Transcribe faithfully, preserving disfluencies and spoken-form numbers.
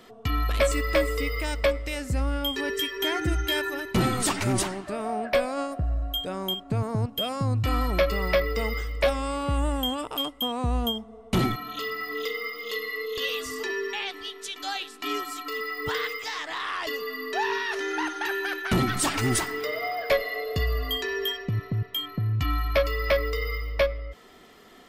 Mas se tu ficar com tesão, eu vou te catucar fortão. Dom, dom, dom, dom, dom, dom, dom, dom, dom. Isso é vinte e dois Music pra caralho.